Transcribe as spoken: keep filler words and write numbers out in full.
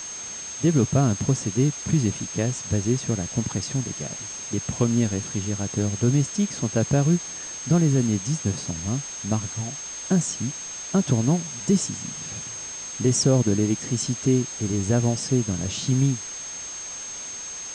développa un procédé plus efficace basé sur la compression des gaz. Les premiers réfrigérateurs domestiques sont apparus dans les années dix-neuf cent vingt, marquant ainsi un tournant décisif. L'essor de l'électricité et les avancées dans la chimie